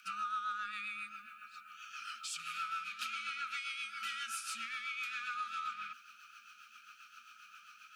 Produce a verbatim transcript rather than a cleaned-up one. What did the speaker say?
times. So I'm giving this to you.